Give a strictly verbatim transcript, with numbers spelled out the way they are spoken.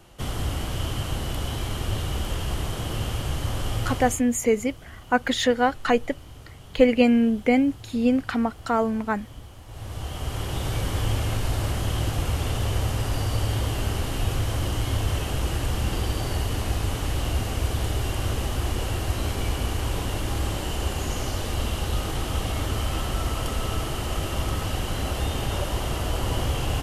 Катасын сезип, АКШга кайтып келгенден кийин камакка алынган.